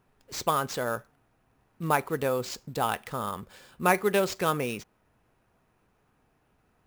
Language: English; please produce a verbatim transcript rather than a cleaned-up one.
sponsor microdose dot com. Microdose gummies.